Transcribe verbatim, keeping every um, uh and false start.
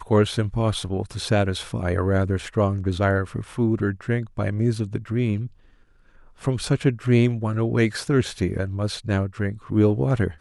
of course impossible to satisfy a rather strong desire for food or drink by means of the dream. From such a dream one awakes thirsty and must now drink real water.